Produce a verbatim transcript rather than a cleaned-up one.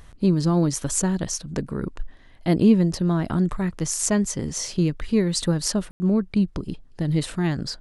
He was always the saddest of the group, and even to my unpracticed senses he appears to have suffered more deeply than his friends.